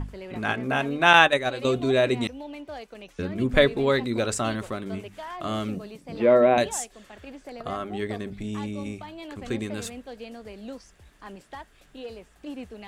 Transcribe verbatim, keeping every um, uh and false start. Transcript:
Nah, nah, nah. They gotta go do that again. The new paperwork you gotta sign in front of me. Um, Jarats, um, you're gonna be completing this.